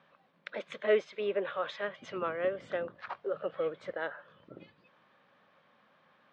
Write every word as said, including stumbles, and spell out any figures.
It's supposed to be even hotter tomorrow, so looking forward to that.